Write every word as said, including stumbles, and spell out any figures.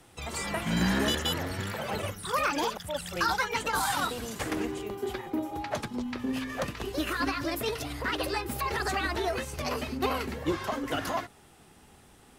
Open the door! You call that limping? I can limp circles around you! You talk the talk!